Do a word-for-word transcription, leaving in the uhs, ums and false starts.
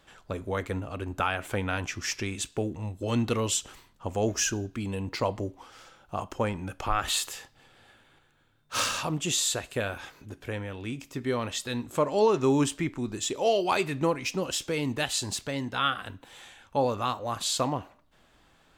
like Wigan are in dire financial straits. Bolton Wanderers have also been in trouble at a point in the past. I'm just sick of the Premier League, to be honest. And for all of those people that say, oh, why did Norwich not spend this and spend that and all of that last summer?